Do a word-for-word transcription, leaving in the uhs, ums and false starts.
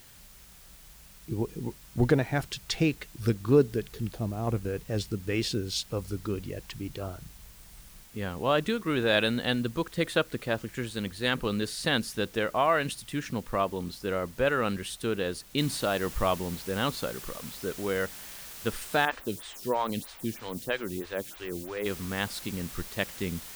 we're going to have to take the good that can come out of it as the basis of the good yet to be done. Yeah, well, I do agree with that, and, and the book takes up the Catholic Church as an example in this sense that there are institutional problems that are better understood as insider problems than outsider problems, that where the fact of strong institutional integrity is actually a way of masking and protecting